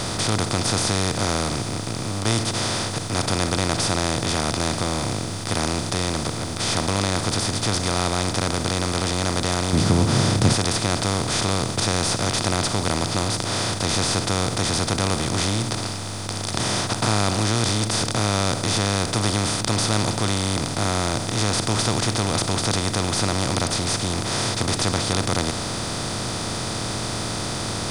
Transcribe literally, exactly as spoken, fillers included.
To dokonce si, byť na to nebyly napsané žádné jako granty nebo šablony, jako co se týče vzdělávání, které by byly jenom vyloženě na mediální výchovu, tak se vždycky na to šlo přes čtenáckou gramotnost, takže se to, takže se to dalo využít. A můžu říct, že to vidím v tom svém okolí, že spousta učitelů a spousta ředitelů se na mě obrací s tím, že by třeba chtěli poradit.